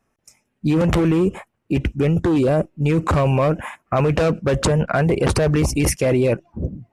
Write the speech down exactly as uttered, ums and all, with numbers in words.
Eventually, it went to a newcomer, Amitabh Bachchan, and established his career.